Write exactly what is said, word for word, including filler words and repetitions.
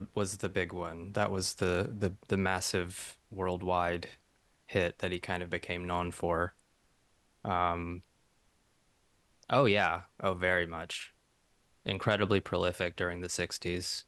was the big one. That was the the the massive worldwide hit that he kind of became known for. Um, oh yeah, oh very much. Incredibly prolific during the sixties.